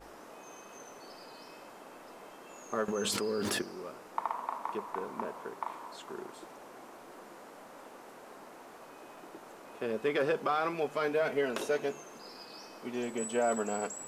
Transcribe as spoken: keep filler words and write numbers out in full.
hardware store to uh, get the metric screws. Okay, I think I hit bottom. We'll find out here in a second if we did a good job or not.